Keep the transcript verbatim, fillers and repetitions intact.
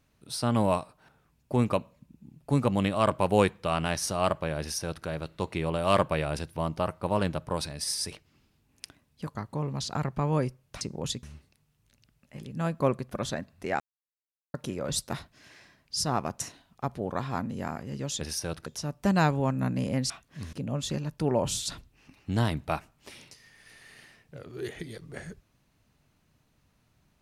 sanoa, kuinka, kuinka moni arpa voittaa näissä arpajaisissa, jotka eivät toki ole arpajaiset, vaan tarkka valintaprosessi? Joka kolmas arpa voittaa vuosi. Eli noin kolmekymmentä prosenttia hakijoista saavat apurahan, ja, ja jos ja siis jotka saa tänä vuonna, niin ensikin on siellä tulossa. Näinpä.